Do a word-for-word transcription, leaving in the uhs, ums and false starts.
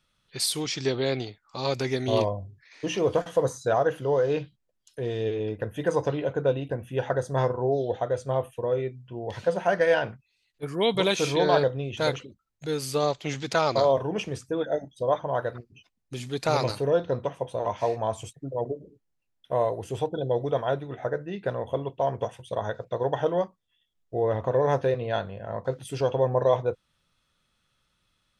السوشي الياباني، اه ده جميل. اه سوشي هو تحفه، بس عارف اللي هو ايه، إيه، كان في كذا طريقه كده ليه، كان في حاجه اسمها الرو وحاجه اسمها فرايد وكذا حاجه يعني. الرو بص بلاش الرو ما آه، عجبنيش ده، مش تاكله. بالظبط مش بتاعنا. اه الرو مش مستوي قوي بصراحه، ما عجبنيش. مش انما بتاعنا. الفرايد كان تحفه بصراحه، ومع الصوصات اللي موجوده. اه والصوصات اللي موجوده معاه دي والحاجات دي كانوا خلوا الطعم تحفه بصراحه، كانت تجربه حلوه. وهكررها تاني يعني، انا اكلت السوشي يعتبر مره واحده.